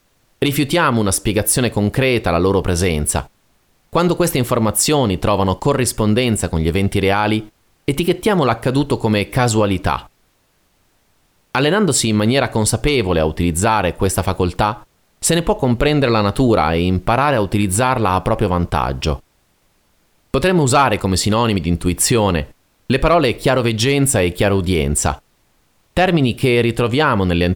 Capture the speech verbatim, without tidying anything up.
Rifiutiamo una spiegazione concreta alla loro presenza. Quando queste informazioni trovano corrispondenza con gli eventi reali, etichettiamo l'accaduto come casualità. Allenandosi in maniera consapevole a utilizzare questa facoltà, se ne può comprendere la natura e imparare a utilizzarla a proprio vantaggio. Potremmo usare come sinonimi di intuizione le parole chiaroveggenza e chiaroudienza, termini che ritroviamo nelle